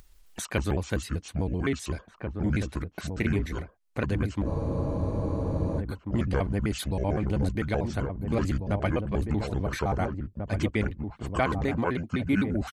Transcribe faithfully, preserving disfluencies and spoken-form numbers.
— сказал сосед смолулися, мистер Стринджер, продавец. Недавно весь Лондон сбегался глазеть на полет воздушного шара, а теперь в каждой маленькой деревушке